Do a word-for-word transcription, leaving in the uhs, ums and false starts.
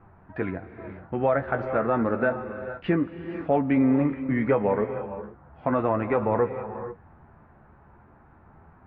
aytilgan. Muborak hadislardan birida kim folbinning uyiga borib, xonadoniga borib